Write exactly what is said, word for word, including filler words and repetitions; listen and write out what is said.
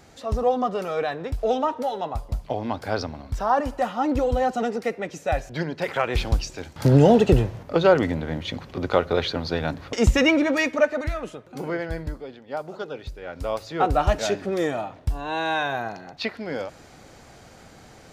Hazır olmadığını öğrendik. Olmak mı olmamak mı? Olmak her zaman olmak. Tarihte hangi olaya tanıklık etmek istersin? Dünü tekrar yaşamak isterim. Ne oldu ki dün? Özel bir gündü benim için. Kutladık, arkadaşlarımızla eğlendik. İstediğin gibi bıyık bırakabiliyor musun? Bu benim en büyük acım. Ya bu kadar işte yani. Dahası yok. Ha, daha yani. Çıkmıyor. Ha. Çıkmıyor.